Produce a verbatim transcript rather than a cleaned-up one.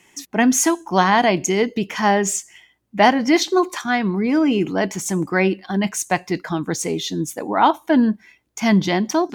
But I'm so glad I did because that additional time really led to some great unexpected conversations that were often tangential